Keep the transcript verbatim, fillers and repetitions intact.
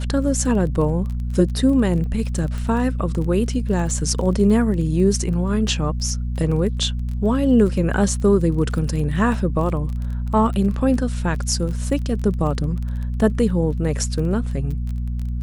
After the salad bowl, the two men picked up five of the weighty glasses ordinarily used in wine shops, and which, while looking as though they would contain half a bottle, are in point of fact so thick at the bottom that they hold next to nothing.